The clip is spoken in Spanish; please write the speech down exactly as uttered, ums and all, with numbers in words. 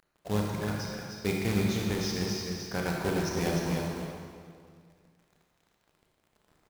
cuantas pequeños peces, caracoles de Asia.